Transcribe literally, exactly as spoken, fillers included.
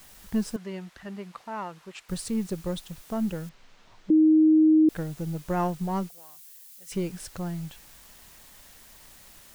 Because of the impending cloud which precedes a burst of thunder, thicker than the brow of Magua, as he exclaimed,